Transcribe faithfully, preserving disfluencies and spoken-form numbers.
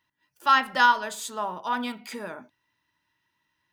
five dollar slaw, onion cure.